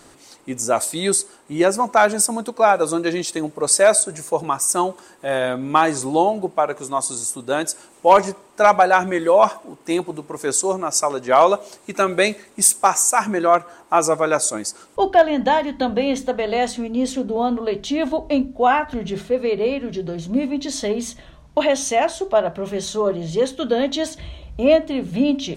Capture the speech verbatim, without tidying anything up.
e desafios, e as vantagens são muito claras, onde a gente tem um processo de formação é, mais longo para que os nossos estudantes pode trabalhar melhor o tempo do professor na sala de aula e também espaçar melhor as avaliações. O calendário também estabelece o início do ano letivo em quatro de fevereiro de dois mil e vinte e seis, o recesso para professores e estudantes entre vinte